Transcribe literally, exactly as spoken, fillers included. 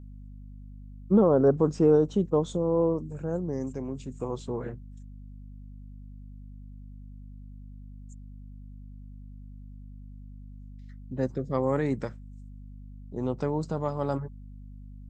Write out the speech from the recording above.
No, el de por sí es chistoso, realmente muy chistoso, eh. De tu favorita. Y no te gusta bajo la...